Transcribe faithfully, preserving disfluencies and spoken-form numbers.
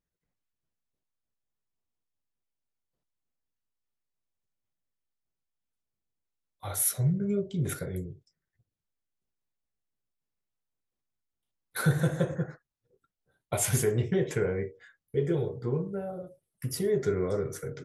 あ、そんなに大きいんですかね、海。あ、そうですね、にメートルはね。え、でも、どんな、いちメートルはあるんですかね、